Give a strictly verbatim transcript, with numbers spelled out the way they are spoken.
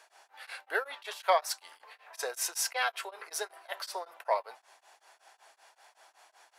Barry Jaskowski says Saskatchewan is an excellent province